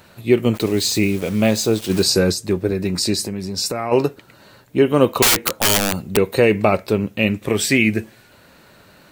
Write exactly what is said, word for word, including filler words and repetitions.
you're going to receive a message that says the operating system is installed. You're going to click on the OK button and proceed.